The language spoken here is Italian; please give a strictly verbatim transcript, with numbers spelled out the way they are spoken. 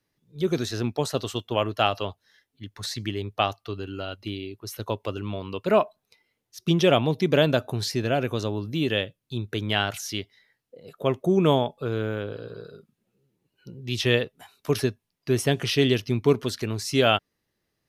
Io credo sia s un po' stato sottovalutato il possibile impatto del di questa Coppa del Mondo, però spingerà molti brand a considerare cosa vuol dire impegnarsi. Ehm, qualcuno, uhm, dice: "Forse dovresti anche sceglierti un purpose che non sia"